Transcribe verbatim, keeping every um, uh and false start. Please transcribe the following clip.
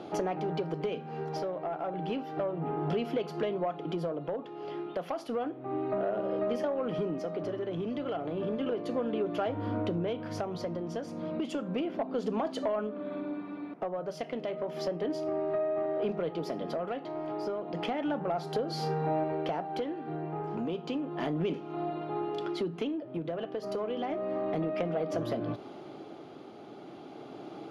It's an activity of the day. So uh, I will give uh, briefly explain what it is all about. The first one, uh, these are all hints. Okay, you try to make some sentences which should be focused much on uh, the second type of sentence, imperative sentence. All right. So the Kerala Blasters captain, meeting and win. So you think, you develop a storyline and you can write some sentence.